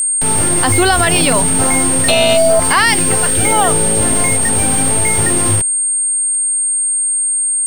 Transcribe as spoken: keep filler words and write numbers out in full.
Azul, amarillo. ¡Ay! ¿Qué pasó?